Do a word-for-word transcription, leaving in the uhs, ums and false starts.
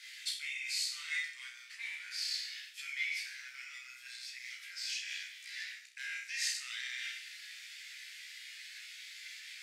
It's been signed by the promise for me to have another visiting professorship, and this time